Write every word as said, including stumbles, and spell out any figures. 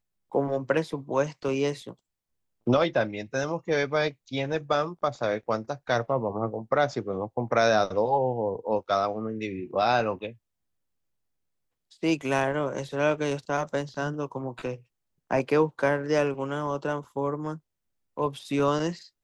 como un presupuesto y eso. No, y también tenemos que ver para ver quiénes van para saber cuántas carpas vamos a comprar, si podemos comprar de a dos o, o cada uno individual o qué. Sí, claro, eso era lo que yo estaba pensando, como que hay que buscar de alguna u otra forma opciones